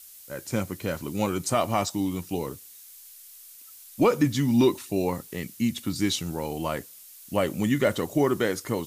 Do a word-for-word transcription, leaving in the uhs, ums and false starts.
at Tampa Catholic, one of the top high schools in Florida. What did you look for in each position role? Like, like when you got your quarterbacks coach,